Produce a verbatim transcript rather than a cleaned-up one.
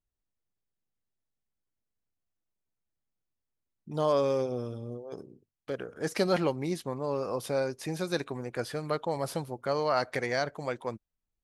No, pero es que no es lo mismo, ¿no? O sea, ciencias de la comunicación va como más enfocado a crear como el contenido.